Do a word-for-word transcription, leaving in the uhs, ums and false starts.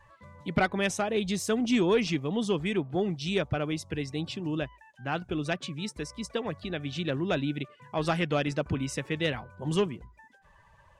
E para começar a edição de hoje, vamos ouvir o bom dia para o ex-presidente Lula, dado pelos ativistas que estão aqui na Vigília Lula Livre aos arredores da Polícia Federal. Vamos ouvir.